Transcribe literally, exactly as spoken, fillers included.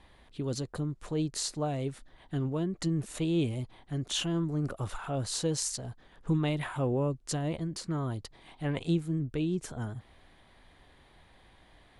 He was a complete slave, and went in fear and trembling of her sister, who made her work day and night, and even beat her.